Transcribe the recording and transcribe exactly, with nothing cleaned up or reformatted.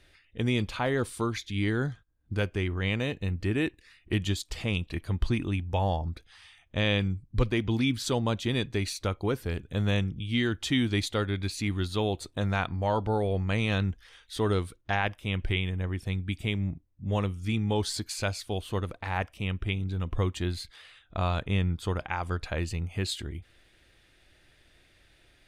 In the entire first year that they ran it and did it, it just tanked. It completely bombed. And but they believed so much in it, they stuck with it. And then year two, they started to see results, and that Marlboro Man sort of ad campaign and everything became one of the most successful sort of ad campaigns and approaches uh, in sort of advertising history.